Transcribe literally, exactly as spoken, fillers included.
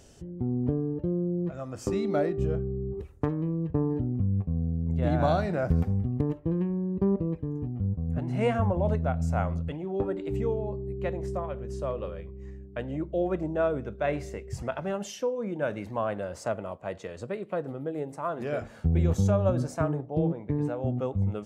And on the C major, yeah. E minor. And hear how melodic that sounds. And you already, if you're getting started with soloing, and you already know the basics. I mean, I'm sure you know these minor seven arpeggios. I bet you played them a million times, yeah. but, but your solos are sounding boring because they're all built from the